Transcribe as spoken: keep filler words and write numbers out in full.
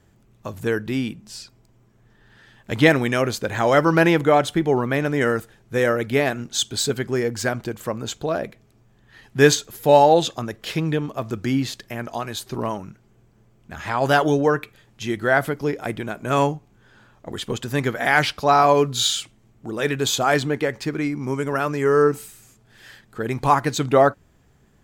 of their deeds. Again, we notice that however many of God's people remain on the earth, they are again specifically exempted from this plague. This falls on the kingdom of the beast and on his throne. Now, how that will work geographically, I do not know. Are we supposed to think of ash clouds related to seismic activity moving around the earth, creating pockets of dark?